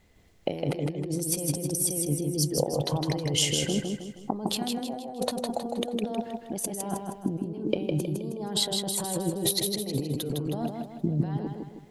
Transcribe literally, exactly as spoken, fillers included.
Birbirimizi sevdiğimiz, sevdiğimiz bir ortamda yaşıyorum. Ama kendimi ortama koyduğumda, mesela benim dini inançlarıma saygı gösterilmediği durumda ben